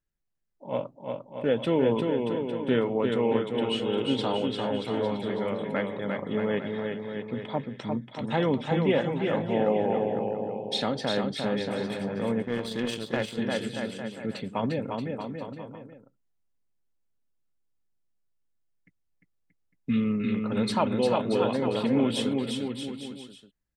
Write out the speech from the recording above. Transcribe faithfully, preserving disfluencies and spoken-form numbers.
哦哦哦对，哦，对，就就就对我对我就就是日常我日常我就用这个 Mac 电脑，因为就它不不不太用充电，然后想起来想起来就能充，然后你可以随时带随时带就挺方便的。嗯，可能差不多吧。我的那个屏幕尺